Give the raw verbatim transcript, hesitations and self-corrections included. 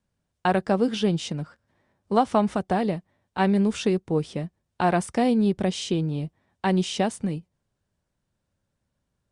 О роковых женщинах, ла фам фатале, о минувшей эпохе, о раскаянии и прощении, о несчастной